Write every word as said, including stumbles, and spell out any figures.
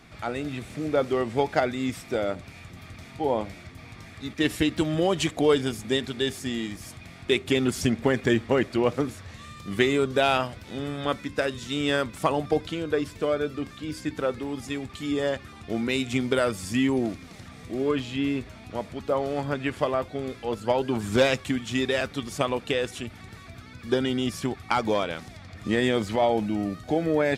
além de fundador, vocalista, pô, e ter feito um monte de coisas dentro desses pequenos cinquenta e oito anos, veio dar uma pitadinha, falar um pouquinho da história do que se traduz e o que é o Made in Brasil. Hoje, uma puta honra de falar com Oswaldo Vecchio, direto do Salocast, dando início agora. E aí, Oswaldo, como é